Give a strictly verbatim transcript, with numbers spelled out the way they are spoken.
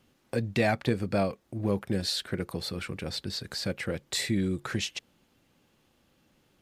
adaptive about wokeness, critical social justice, et cetera, to Christianity